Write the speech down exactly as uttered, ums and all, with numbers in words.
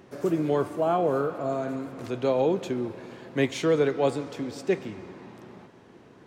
Putting more flour on the dough to make sure that it wasn't too sticky.